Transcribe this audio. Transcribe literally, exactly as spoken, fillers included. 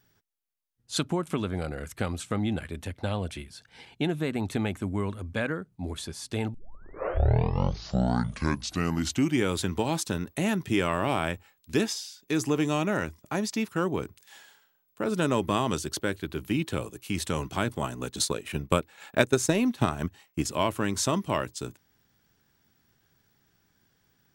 Support for Living on Earth comes from United Technologies, innovating to make the world a better, more sustainable... From Ted Stanley Studios in Boston and P R I, this is Living on Earth. I'm Steve Curwood. President Obama is expected to veto the Keystone Pipeline legislation, but at the same time, he's offering some parts of